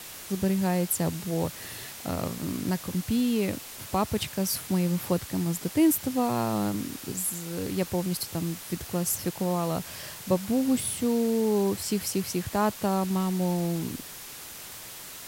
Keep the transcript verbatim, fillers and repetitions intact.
зберігається, або на компі в папочка з моїми фотками з дитинства. З, я повністю там відкласифікувала бабусю, всіх-всіх-всіх, тата, маму,